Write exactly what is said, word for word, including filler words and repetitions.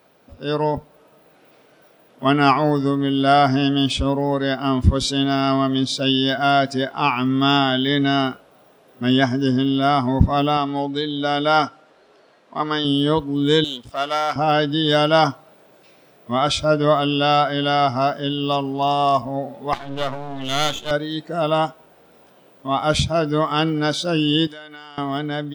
ونعوذ بالله من شرور أنفسنا ومن سيئات أعمالنا، من يهده الله فلا مضل له ومن يضلل فلا هادي له، وأشهد أن لا إله إلا الله وحده لا شريك له، وأشهد أن سيدنا ونبينا